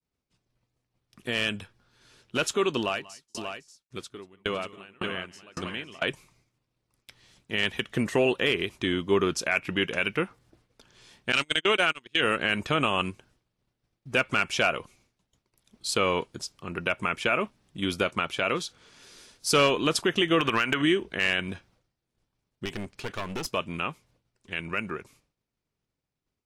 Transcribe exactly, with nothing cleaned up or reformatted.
And let's go to the lights. Lights. Let's go to Window Outliner and select the main light. And hit Control A to go to its attribute editor. And I'm going to go down over here and turn on Depth Map Shadow. So it's under Depth Map Shadow. Use Depth Map Shadows. So let's quickly go to the render view, and we can click on this button now and render it.